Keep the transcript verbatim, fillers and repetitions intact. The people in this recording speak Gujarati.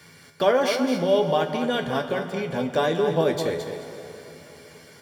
કળશનું મોં માટીના ઢાંકણથી ઢંકાયેલું હોય છે.